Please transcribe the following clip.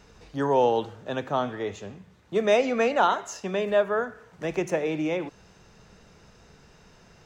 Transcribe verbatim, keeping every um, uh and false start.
year old in a congregation. You may, you may not. You may never make it to eighty-eight.